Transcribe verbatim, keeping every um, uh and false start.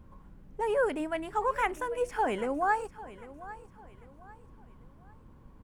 แล้วอยู่ดีวันนี้เขาก็แคนเซิลที่เฉยเลยเว้ย